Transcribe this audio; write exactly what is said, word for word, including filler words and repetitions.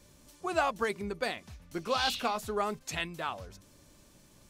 without breaking the bank. The glass costs around ten dollars.